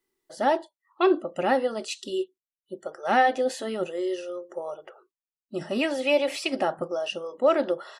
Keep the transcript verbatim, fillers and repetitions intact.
сказать, он поправил очки и погладил свою рыжую бороду. Михаил Зверев всегда поглаживал бороду,